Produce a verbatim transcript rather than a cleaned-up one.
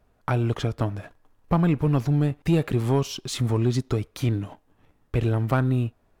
αλληλοεξαρτώνται. Πάμε λοιπόν να δούμε τι ακριβώς συμβολίζει το εκείνο. Περιλαμβάνει